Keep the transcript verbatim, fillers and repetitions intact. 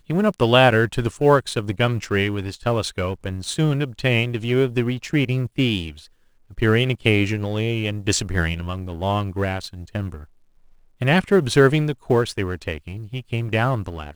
He went up the ladder to the forks of the gum tree with his telescope, and soon obtained a view of the retreating thieves, appearing occasionally and disappearing among the long grass and timber. And after observing the course they were taking, he came down the ladder.